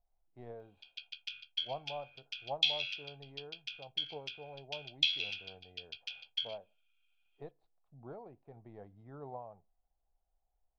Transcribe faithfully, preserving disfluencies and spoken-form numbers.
is one month, one month during the year. Some people it's only one weekend during the year, but it really can be a year-long